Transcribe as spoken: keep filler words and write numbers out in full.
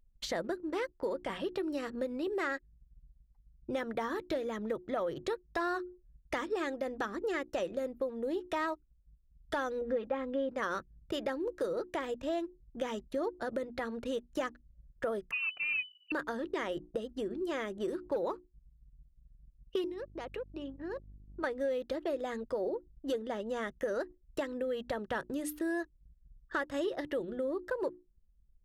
sợ mất mát của cải trong nhà mình ấy mà. Năm đó trời làm lụt lội rất to, cả làng đành bỏ nhà chạy lên vùng núi cao. Còn người đa nghi nọ thì đóng cửa cài then, gài chốt ở bên trong thiệt chặt, rồi mà ở lại để giữ nhà giữ của. Khi nước đã rút đi hết, mọi người trở về làng cũ, dựng lại nhà cửa, chăn nuôi trồng trọt như xưa. Họ thấy ở ruộng lúa có một